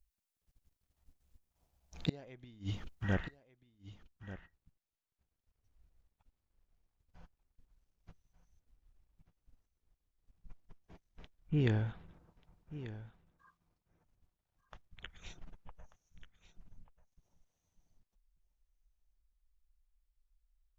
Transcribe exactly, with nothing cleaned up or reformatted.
Iya, Ebi, benar. Iya, Ebi, benar. Iya, iya.